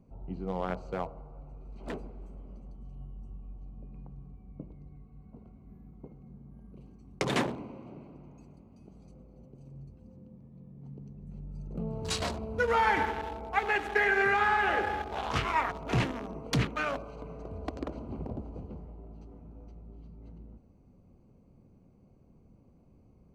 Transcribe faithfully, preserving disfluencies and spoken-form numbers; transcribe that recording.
He's in the last cell. The right! I meant stay to the right!